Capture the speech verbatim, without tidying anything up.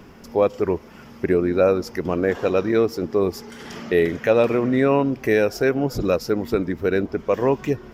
cuatro prioridades que maneja la diócesis. Entonces, en cada reunión que hacemos, la hacemos en diferente parroquia.